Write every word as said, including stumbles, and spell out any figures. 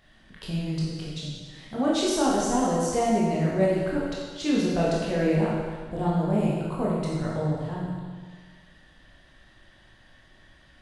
came into the kitchen, and when she saw the salad standing there ready cooked, she was about to carry it up, but on the way, according to her old habit,